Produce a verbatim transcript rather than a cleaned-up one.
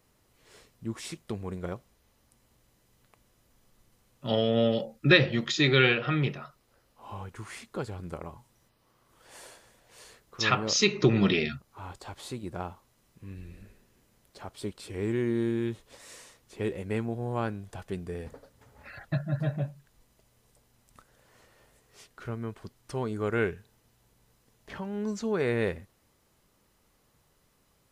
육식 동물인가요? 어, 네, 육식을 합니다. 아, 육식까지 한다라. 그러면 잡식 동물이에요. 아, 잡식이다. 음, 잡식 제일 제일 애매모호한 답인데. 그러면 보통 이거를 평소에